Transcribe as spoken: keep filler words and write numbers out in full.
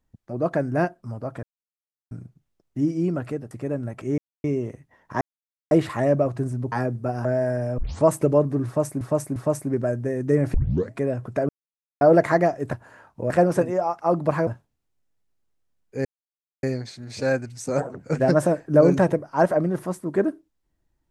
الموضوع كان، لا الموضوع كان ليه قيمه كده كده، انك ايه، عايش حياه بقى وتنزل بكره العاب بقى. فصل برضو، الفصل الفصل الفصل بيبقى دا- دايما في كده. كنت اقول لك حاجه انت، تخيل مثلا ايه اكبر حاجه. ايه إيه، مش مش قادر بصراحة. ده مثلا لو انت قول. هتبقى عارف امين الفصل وكده.